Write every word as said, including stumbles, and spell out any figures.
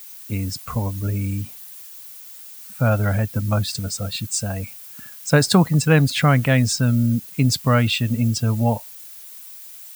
is probably further ahead than most of us, I should say. So it's talking to them to try and gain some inspiration into what